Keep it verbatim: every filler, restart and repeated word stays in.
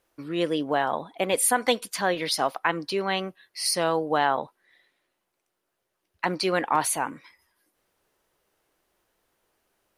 really well. And it's something to tell yourself, I'm doing so well. I'm doing awesome.